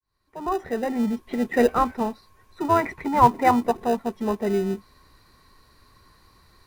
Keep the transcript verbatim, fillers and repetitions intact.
Tendance révèle une vie spirituelle intense, souvent exprimée en termes portant au sentimentalisme.